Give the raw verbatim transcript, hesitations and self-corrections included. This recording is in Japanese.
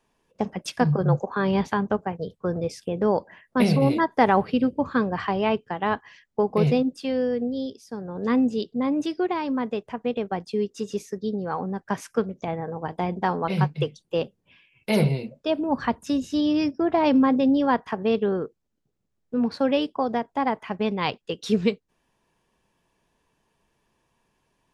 なんか近くのご飯屋さんとかに行くんですけど、まあ、そうなええ、ったらお昼ご飯が早いから、こう午ええ、前中にその何時、何時ぐらいまで食べればじゅういちじ過ぎにはお腹すくみたいなのがだんだん分かっええ、てきて、ええ、そう。ええ、でもうはちじぐらいまでには食べる、もうそれ以降だったら食べないって決め